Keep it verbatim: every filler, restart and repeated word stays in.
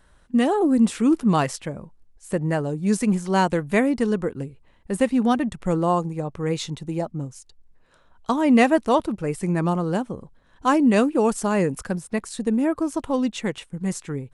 "No, in truth, maestro," said Nello, using his lather very deliberately, as if he wanted to prolong the operation to the utmost. "I never thought of placing them on a level. I know your science comes next to the miracles of Holy Church for mystery,